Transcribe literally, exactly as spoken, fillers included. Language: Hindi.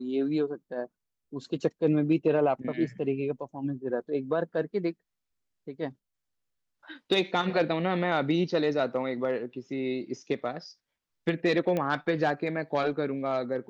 ये भी हो सकता है, उसके चक्कर में भी तेरा लैपटॉप इस हम्म तरीके का परफॉर्मेंस दे रहा है। तो एक बार करके देख, ठीक है। तो एक काम करता हूँ ना, मैं अभी ही चले जाता हूँ एक बार किसी इसके पास, फिर तेरे को वहां पे जाके मैं कॉल करूंगा अगर